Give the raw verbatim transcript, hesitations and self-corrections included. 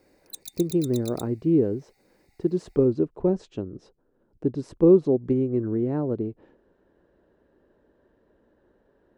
thinking they are ideas to dispose of questions, the disposal being in reality